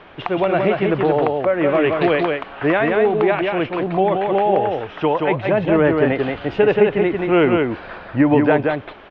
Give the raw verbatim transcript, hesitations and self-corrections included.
So when they're hitting the ball very, very quick, the angle will be actually more close, so exaggerating it. Instead of hitting it through, you will then